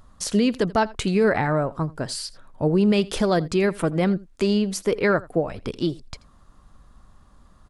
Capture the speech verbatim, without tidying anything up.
Leave the buck to your arrow, Uncas, or we may kill a deer for them thieves the Iroquois to eat."